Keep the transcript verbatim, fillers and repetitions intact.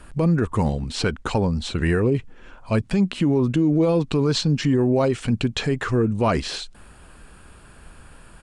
"Bundercombe," said Cullen severely, "I think you will do well to listen to your wife and to take her advice.